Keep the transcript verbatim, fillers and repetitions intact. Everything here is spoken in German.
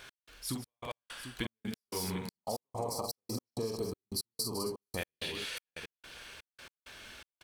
super, bin zum Autohaus, hab's hingestellt, bin zurück.